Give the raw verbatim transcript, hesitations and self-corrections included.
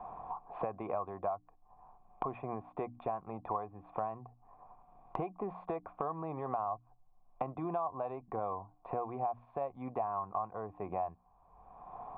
said the elder duck, pushing the stick gently towards his friend. "Take this stick firmly in your mouth, and do not let it go till we have set you down on earth again."